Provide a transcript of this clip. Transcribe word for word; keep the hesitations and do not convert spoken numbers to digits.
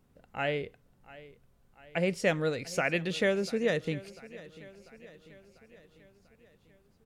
I I I hate to say I'm really excited to share this with you. I think